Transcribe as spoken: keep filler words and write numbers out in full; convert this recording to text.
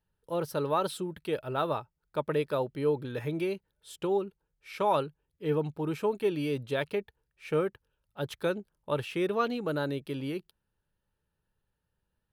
और सलवार सूट के अलावा कपड़े का उपयोग लहंगे, स्टोल, शॉल एवं पुरुषों के लिए जैकेट, शर्ट, अचकन और शेरवानी बनाने के लिए